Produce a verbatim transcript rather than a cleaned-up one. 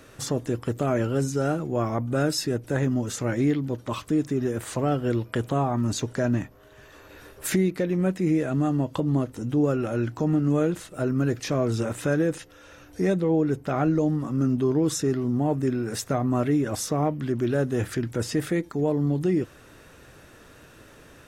وسط قطاع غزة، وعباس يتهم إسرائيل بالتخطيط لإفراغ القطاع من سكانه. في كلمته أمام قمة دول الكومنولث، الملك تشارلز الثالث يدعو للتعلم من دروس الماضي الاستعماري الصعب لبلاده في الباسيفيك والمضي